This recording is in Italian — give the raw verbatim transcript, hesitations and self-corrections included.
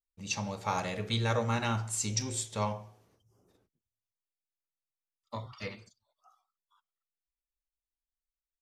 diciamo fare? Villa Romanazzi, giusto? Ok.